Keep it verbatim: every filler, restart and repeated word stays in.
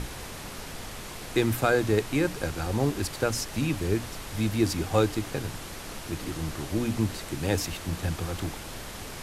Im Fall der Erderwärmung ist das die Welt, wie wir sie heute kennen, mit ihren beruhigend gemäßigten Temperaturen.